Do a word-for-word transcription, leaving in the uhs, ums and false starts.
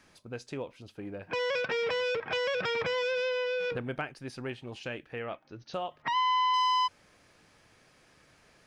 But there's two options for you there. Then we're back to this original shape here up to the top.